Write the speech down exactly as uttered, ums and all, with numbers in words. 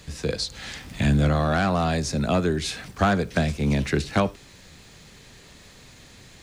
with this, and that our allies and others, private banking interests, help